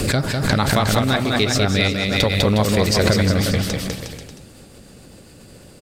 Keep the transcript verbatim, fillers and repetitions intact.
Kanaaf faarfannaa kee keessaa mee tokko nu affeerisa kamiin nu affeerte?